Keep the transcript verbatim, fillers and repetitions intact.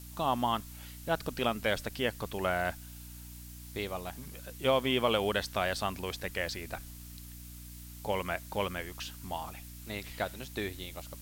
blokkaamaan. Jatkotilanteesta kiekko tulee viivalle, joo, viivalle uudestaan ja Saint Louis tekee siitä kolme yksi maali. Niin, käytännössä tyhjiin, koska